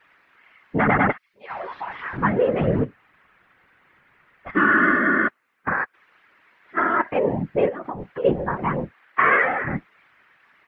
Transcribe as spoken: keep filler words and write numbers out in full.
有什么秘密？他他เป็นศิลปินแล้วกัน